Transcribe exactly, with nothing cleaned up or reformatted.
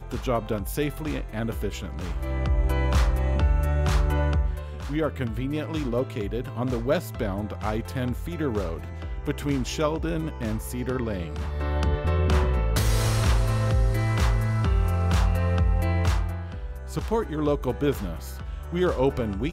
the job done safely and efficiently. We are conveniently located on the westbound I ten feeder road between Sheldon and Cedar Lane. Support your local business. We are open weekdays